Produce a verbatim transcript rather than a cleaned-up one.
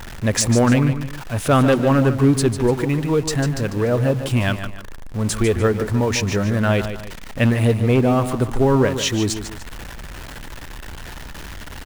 Next morning, I found that one of the brutes had broken into a tent at Railhead Camp, whence we had heard the commotion during the night, and had made off with the poor wretch who was